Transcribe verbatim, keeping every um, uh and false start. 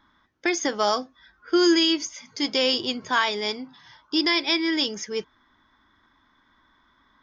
Percival, who lives today in Thailand, denied any links with